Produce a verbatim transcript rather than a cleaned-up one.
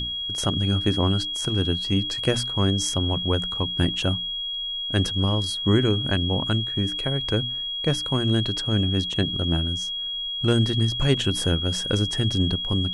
but something of his honest solidity to Gascoigne's somewhat weathercock nature, and to Myles's ruder and more uncouth character Gascoigne lent a tone of his gentler manners, learned in his pagehood service as attendant upon the